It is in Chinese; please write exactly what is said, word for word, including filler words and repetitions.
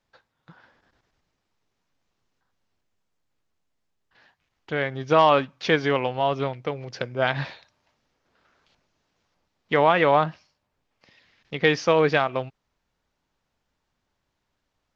对，你知道确实有龙猫这种动物存在。有啊有啊，你可以搜一下龙。